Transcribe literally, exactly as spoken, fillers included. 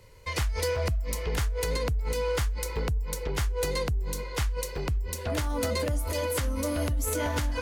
Но мы просто целуемся.